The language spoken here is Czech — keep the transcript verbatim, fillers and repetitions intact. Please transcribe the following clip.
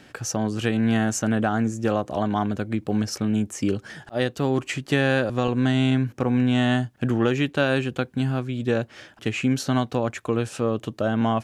Samozřejmě se nedá nic dělat, ale máme takový pomyslný cíl. A je to určitě velmi pro mě důležité, že ta kniha vyjde. Těším se na to, ačkoliv to téma